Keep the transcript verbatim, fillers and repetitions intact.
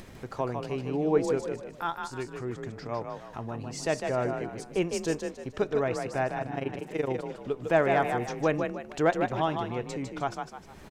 for Colin Keane, who always looked in absolute cruise control, and when he said go, it was instant. He put the race to bed and made the field look very average, when directly behind him he had two class